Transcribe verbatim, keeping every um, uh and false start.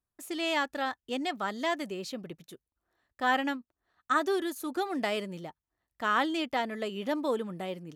ബസിലെ യാത്ര എന്നെ വല്ലാതെ ദേഷ്യം പിടിപ്പിച്ചു, കാരണം അത് ഒരു സുഖമുണ്ടായിരുന്നില്ല, കാൽ നീട്ടാനുള്ള ഇടം പോലും ഉണ്ടായിരുന്നില്ല.